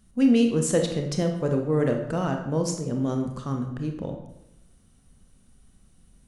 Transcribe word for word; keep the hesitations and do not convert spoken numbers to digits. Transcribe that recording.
We meet with such contempt for the Word of God, mostly among common people.